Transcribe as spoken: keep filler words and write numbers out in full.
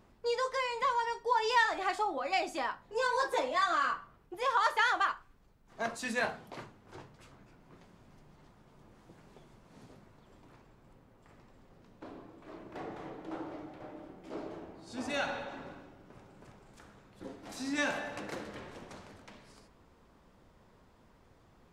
你都跟人在外面过夜了，你还说我任性？你要我怎样啊？你自己好好想想吧。哎，欣欣。 欣欣，欣欣。